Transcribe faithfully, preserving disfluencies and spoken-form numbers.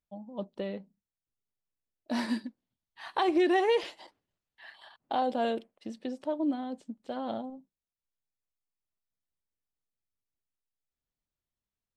어, 어때? 아, 그래? 아, 다 비슷비슷하구나, 진짜.